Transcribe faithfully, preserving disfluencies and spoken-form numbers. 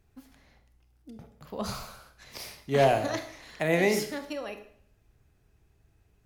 Cool. Yeah. And I think... It's really like...